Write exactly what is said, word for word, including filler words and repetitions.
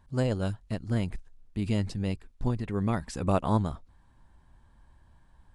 Layla, at length, began to make pointed remarks about Alma.